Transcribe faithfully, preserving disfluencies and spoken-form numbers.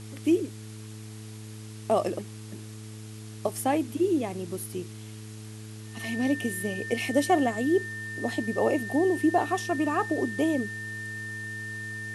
كتير. اه الاوفسايد دي يعني بصي، هفهمها لك ازاي. ال حداشر لعيب، واحد بيبقى واقف جون وفي بقى عشرة بيلعبوا قدام.